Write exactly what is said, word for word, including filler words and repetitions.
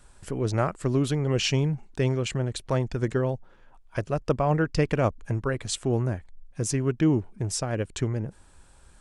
If it was not for losing the machine, the Englishman explained to the girl, I'd let the bounder take it up and break his fool neck, as he would do inside of two minutes.